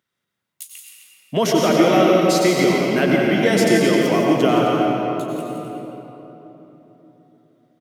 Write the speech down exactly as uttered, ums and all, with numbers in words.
Moshood Abiola Stadium na the biggest stadium for Abuja.